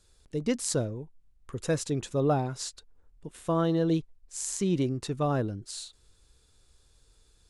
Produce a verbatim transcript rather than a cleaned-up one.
They did so, protesting to the last, but finally ceding to violence.